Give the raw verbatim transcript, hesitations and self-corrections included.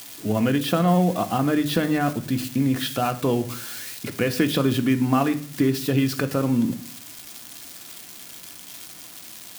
u Američanov a Američania u tých iných štátov ich presvedčali, že by mali tie vzťahy s Katarom